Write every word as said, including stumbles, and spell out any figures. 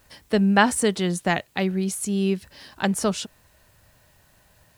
the messages that I receive on social